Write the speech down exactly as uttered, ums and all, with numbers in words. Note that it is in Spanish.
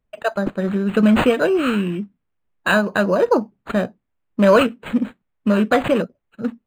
capaz, pero yo, yo me encierro y hago, hago algo. O sea, me voy, me voy para el cielo.